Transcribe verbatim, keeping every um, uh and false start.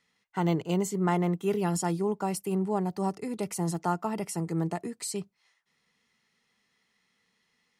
Hänen ensimmäinen kirjansa julkaistiin vuonna tuhatyhdeksänsataakahdeksankymmentäyksi